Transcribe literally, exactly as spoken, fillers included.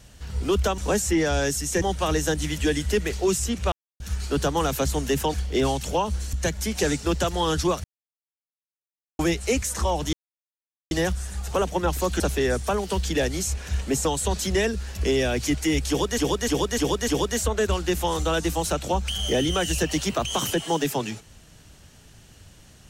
Notamment, ouais, c'est euh, certainement par les individualités, mais aussi par notamment la façon de défendre. Et en trois, tactique avec notamment un joueur extraordinaire. C'est pas la première fois que ça fait pas longtemps qu'il est à Nice, mais c'est en sentinelle et euh, qui était qui redescendait, redescendait, redescendait, redescendait dans, le défense, dans la défense à trois et à l'image de cette équipe a parfaitement défendu.